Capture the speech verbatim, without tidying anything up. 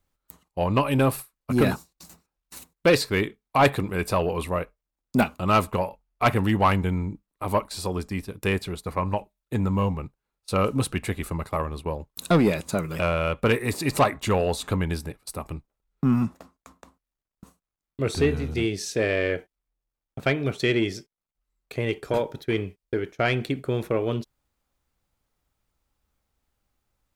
or not enough. I yeah. Basically, I couldn't really tell what was right. No. And I've got, I can rewind and have access to all this data, data and stuff. I'm not in the moment. So it must be tricky for McLaren as well. Oh, yeah, totally. Uh, but it, it's it's like Jaws coming, isn't it, Verstappen? Mm. Mercedes, uh, I think Mercedes kind of caught between, they would try and keep going for a one